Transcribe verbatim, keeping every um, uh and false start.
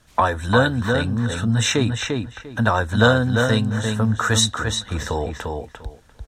I've learned things from the sheep, and I've learned things from Kristen, he thought.